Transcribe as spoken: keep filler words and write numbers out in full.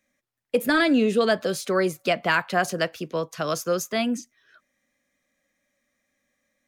it's not unusual that those stories get back to us or that people tell us those things.